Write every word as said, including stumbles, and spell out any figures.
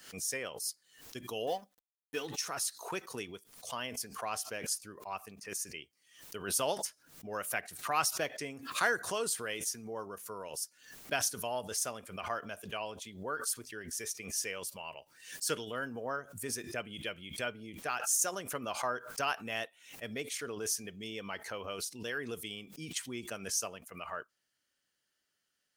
sales. The goal? Build trust quickly with clients and prospects through authenticity. The result? More effective prospecting, higher close rates, and more referrals. Best of all, the Selling from the Heart methodology works with your existing sales model. So to learn more, visit w w w dot selling from the heart dot net and make sure to listen to me and my co-host, Larry Levine, each week on the Selling from the Heart.